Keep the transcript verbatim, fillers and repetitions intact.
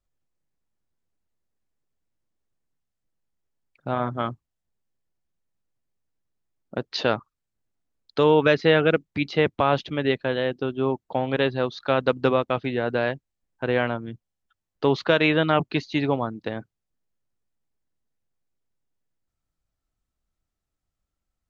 हाँ हाँ। अच्छा। तो वैसे अगर पीछे पास्ट में देखा जाए तो जो कांग्रेस है उसका दबदबा काफी ज्यादा है हरियाणा में। तो उसका रीजन आप किस चीज को मानते हैं?